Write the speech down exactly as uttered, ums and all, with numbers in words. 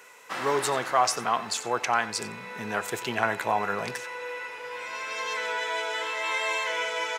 Roads only cross the mountains four times in, in their fifteen hundred kilometer length.